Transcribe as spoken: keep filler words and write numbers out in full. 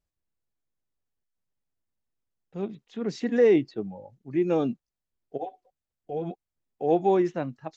더 주로 실내에 있죠, 뭐. 우리는 오, 오, 오 보 이상 탑